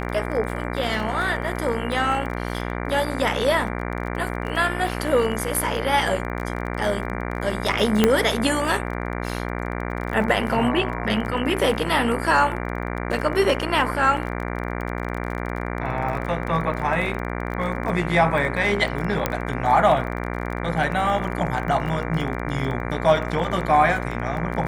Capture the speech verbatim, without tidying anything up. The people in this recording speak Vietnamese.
cái cuộc phun trào á, nó thường do do như vậy á, nó nó nó thường sẽ xảy ra ở ở ở dải giữa đại dương á. À, bạn còn biết bạn còn biết về cái nào nữa không? Bạn có biết về cái nào không? À, tôi tôi có thấy có, có video về cái nhảy núi lửa bạn từng nói rồi. Tôi thấy nó vẫn còn hoạt động luôn, nhiều nhiều tôi coi chỗ tôi coi á, thì nó vẫn còn